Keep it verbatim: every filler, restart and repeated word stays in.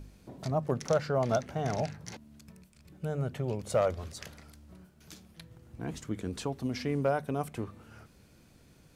an upward pressure on that panel, and then the two outside ones. Next, we can tilt the machine back enough to